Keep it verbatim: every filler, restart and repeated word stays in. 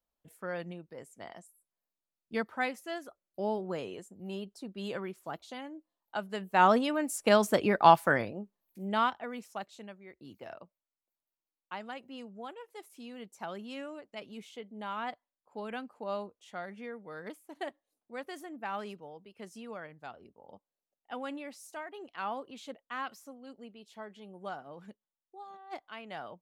for a new business. Your prices always need to be a reflection of the value and skills that you're offering, not a reflection of your ego. I might be one of the few to tell you that you should not, quote unquote, charge your worth. Worth is invaluable because you are invaluable. And when you're starting out, you should absolutely be charging low. What? I know.